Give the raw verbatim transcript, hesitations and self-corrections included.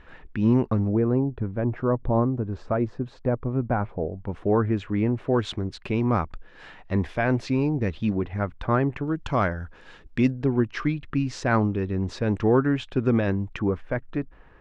being unwilling to venture upon the decisive step of a battle before his reinforcements came up, and fancying that he would have time to retire, bid the retreat be sounded and sent orders to the men to effect it